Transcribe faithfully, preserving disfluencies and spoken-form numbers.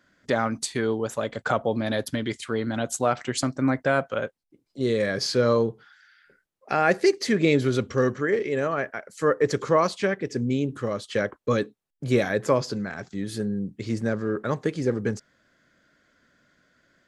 down two with like a couple minutes, maybe three minutes left or something like that. But yeah, so uh, I think two games was appropriate. You know, I, I for it's a cross check, it's a mean cross check, but yeah, it's Austin Matthews, and he's never. I don't think he's ever been